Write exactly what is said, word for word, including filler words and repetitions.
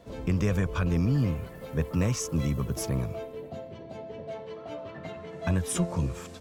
in der wir Pandemien mit Nächstenliebe bezwingen. Eine Zukunft,